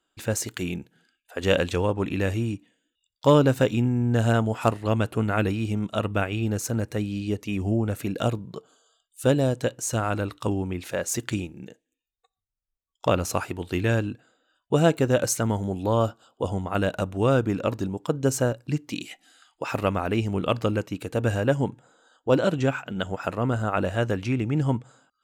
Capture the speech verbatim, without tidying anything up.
الفاسقين. فجاء الجواب الإلهي قال فإنها محرمة عليهم أربعين سنة يتيهون في الأرض فلا تأس على القوم الفاسقين. قال صاحب الظلال وهكذا أسلمهم الله وهم على أبواب الأرض المقدسة للتيه، وحرم عليهم الأرض التي كتبها لهم، والأرجح أنه حرمها على هذا الجيل منهم